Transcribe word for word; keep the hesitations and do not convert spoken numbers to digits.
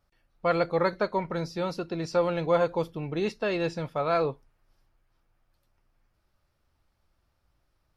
Para la correcta comprensión se utilizaba un lenguaje costumbrista y desenfadado.